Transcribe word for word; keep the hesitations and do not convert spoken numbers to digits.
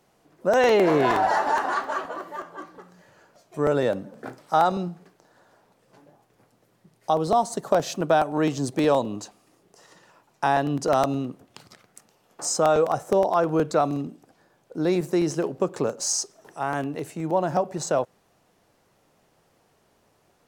Hey! Brilliant. Um, I was asked a question about Regions Beyond, and um, so I thought I would um, leave these little booklets, and if you want to help yourself,